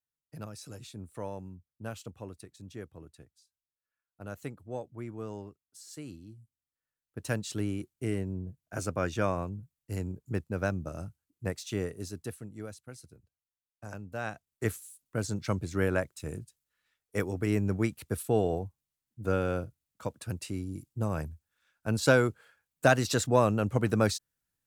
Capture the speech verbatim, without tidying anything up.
in isolation from national politics and geopolitics. And I think what we will see potentially in Azerbaijan in mid-November next year is a different U S president. And that, if President Trump is re-elected, it will be in the week before the COP twenty-nine. And so that is just one and probably the most